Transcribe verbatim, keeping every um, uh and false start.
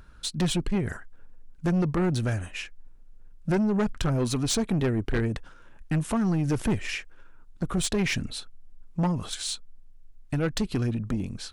disappear. Then the birds vanish. Then the reptiles of the secondary period, and finally the fish, the crustaceans, mollusks, and articulated beings.